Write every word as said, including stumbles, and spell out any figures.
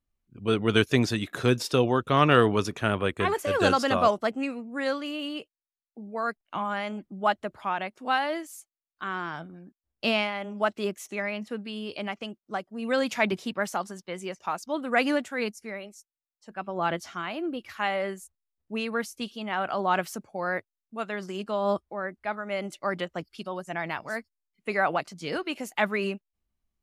Were, were there things that you could still work on, or was it kind of like a I would say a, a little bit stop? Of both. Like we really worked on what the product was um, and what the experience would be. And I think like we really tried to keep ourselves as busy as possible. The regulatory experience took up a lot of time because we were seeking out a lot of support, whether legal or government or just like people within our network to figure out what to do, because every